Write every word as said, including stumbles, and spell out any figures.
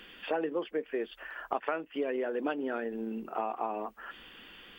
sale dos veces a Francia y a Alemania en, a, a,